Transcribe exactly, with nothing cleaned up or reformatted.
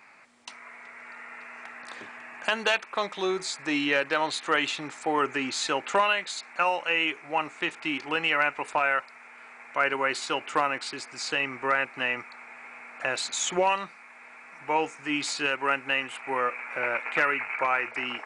And that concludes the uh, demonstration for the Siltronics L A one fifty linear amplifier. By the way, Siltronics is the same brand name as Swan. Both these uh, brand names were uh, carried by the